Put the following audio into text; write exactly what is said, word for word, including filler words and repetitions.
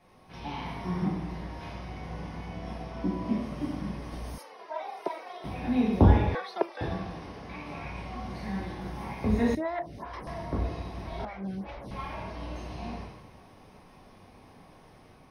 I need light or something. Is this it? Um,